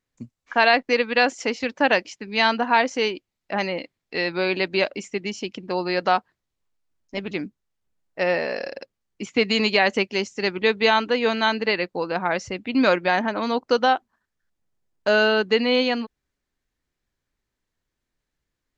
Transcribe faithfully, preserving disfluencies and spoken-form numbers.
Karakteri biraz şaşırtarak işte bir anda her şey hani e, böyle bir istediği şekilde oluyor da ne bileyim e, istediğini gerçekleştirebiliyor. Bir anda yönlendirerek oluyor her şey. Bilmiyorum yani hani o noktada e, deneye yanıl